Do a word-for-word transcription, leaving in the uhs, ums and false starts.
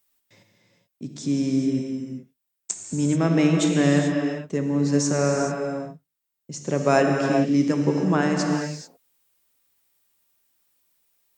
e que minimamente, né, temos essa, esse trabalho que lida um pouco mais com